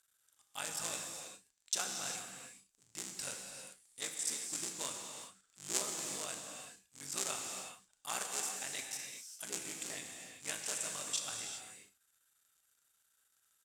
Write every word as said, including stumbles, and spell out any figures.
आयहॉल, चालमारी, Dinthar, F C Kulikawn, lower Bengal, Mizoram, R S Alex आणि रिटलँड यांचा समावेश आहे.